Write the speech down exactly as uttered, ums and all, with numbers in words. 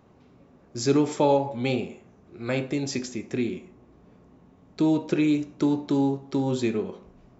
Zero four May nineteen sixty three two three two two two Zero